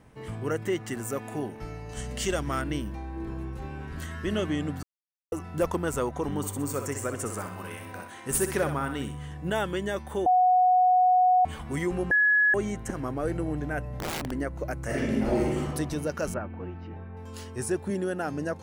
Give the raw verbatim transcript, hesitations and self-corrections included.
uratekereza ko Kiramani bino bintu byakomeza gukora umunsi ku munsi batekereza bitazamurenga? Ese Kiramani namenya ko uyu mama yita mama we n'ubundi namenya ko atari we, utekereza ko azakora iki? Ese Queen we namenya